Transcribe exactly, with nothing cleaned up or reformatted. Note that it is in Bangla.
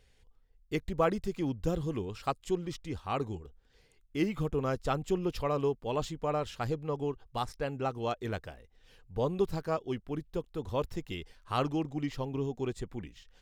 একটি বাড়ি থেকে উদ্ধার হল সাতচল্লিশটি হাড়গোড়। এই ঘটনায় চাঞ্চল্য ছড়ালো পলাশীপাড়ার সাহেবনগর বাসস্ট্যান্ড লাগোয়া এলাকায়। বন্ধ থাকা ওই পরিত্যক্ত ঘর থেকে হাড়গোড়গুলি সংগ্রহ করেছে পুলিশ।